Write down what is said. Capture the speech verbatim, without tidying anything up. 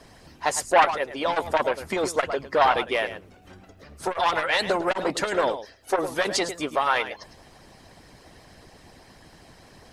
has sparked and the All-Father feels like a god again. For honor and the realm eternal, for vengeance divine,